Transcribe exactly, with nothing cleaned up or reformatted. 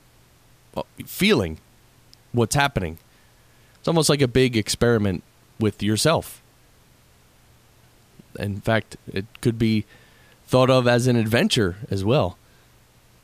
feeling what's happening. It's almost like a big experiment with yourself. In fact, it could be thought of as an adventure as well.